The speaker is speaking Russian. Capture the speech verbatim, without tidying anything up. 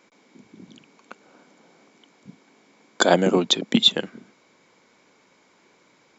камера у тебя пися